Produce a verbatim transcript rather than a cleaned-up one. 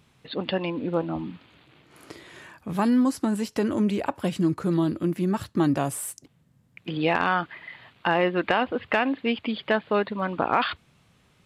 das Unternehmen übernommen. Wann muss man sich denn um die Abrechnung kümmern und wie macht man das? Ja, also das ist ganz wichtig, das sollte man beachten.